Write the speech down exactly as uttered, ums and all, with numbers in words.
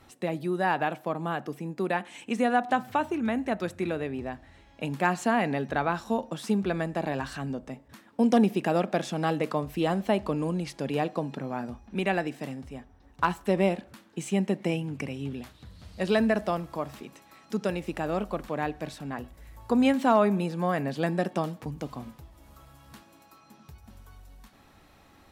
Te ayuda a dar forma a tu cintura y se adapta fácilmente a tu estilo de vida, en casa, en el trabajo o simplemente relajándote. Un tonificador personal de confianza y con un historial comprobado. Mira la diferencia. Hazte ver y siéntete increíble. Slendertone Core Fit, tu tonificador corporal personal. Comienza hoy mismo en slendertone punto com.